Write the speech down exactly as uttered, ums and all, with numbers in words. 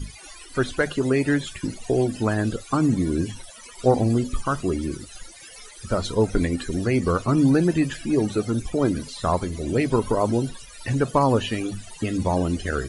for speculators to hold land unused or only partly used, thus opening to labor unlimited fields of employment, solving the labor problem and abolishing involuntary